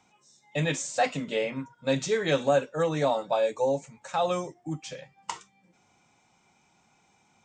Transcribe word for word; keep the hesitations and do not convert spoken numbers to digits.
In its second game, Nigeria led early on by a goal from Kalu Uche.